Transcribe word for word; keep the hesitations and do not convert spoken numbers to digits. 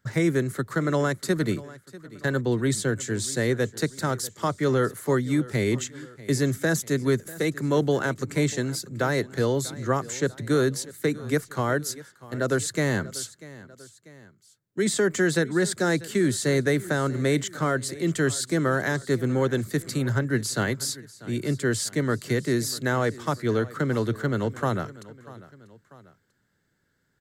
haven for criminal activity. Tenable researchers say that TikTok's popular For You page is infested with fake mobile applications, diet pills, drop-shipped goods, fake gift cards, and other scams. Researchers at RiskIQ say they found MageCard's Inter-Skimmer active in more than fifteen hundred sites. The Inter-Skimmer kit is now a popular criminal-to-criminal product.